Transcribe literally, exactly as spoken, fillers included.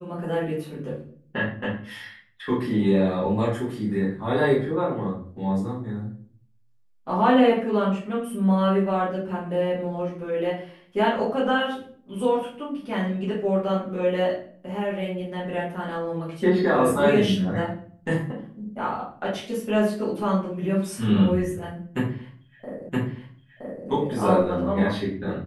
kadar götürdü. Çok iyi ya. Onlar çok iyiydi. Hala yapıyorlar mı? Muazzam ya. Hala yapıyorlarmış biliyor musun? Mavi vardı, pembe, mor böyle. Yani o kadar zor tuttum ki kendimi gidip oradan böyle her renginden birer tane almamak için Keşke böyle bu alsaydın ya. yaşımda. Ya açıkçası birazcık da utandım biliyor musun? O Hmm. yüzden e, Çok e, güzeldi almadım ama ama gerçekten.